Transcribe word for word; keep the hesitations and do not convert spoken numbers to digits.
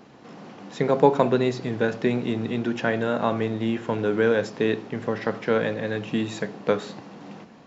Singapore companies investing in Indochina are mainly from the real estate infrastructure and energy sectors